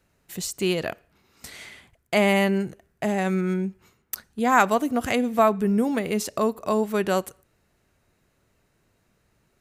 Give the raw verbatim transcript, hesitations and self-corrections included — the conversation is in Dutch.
investeren. En um, ja, wat ik nog even wou benoemen is ook over dat